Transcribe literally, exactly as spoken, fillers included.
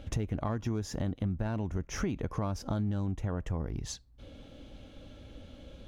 take an arduous and embattled retreat across unknown territories.